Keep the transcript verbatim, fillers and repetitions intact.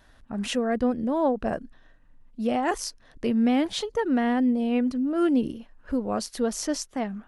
I'm sure I don't know, but yes, they mentioned a man named Mooney who was to assist them.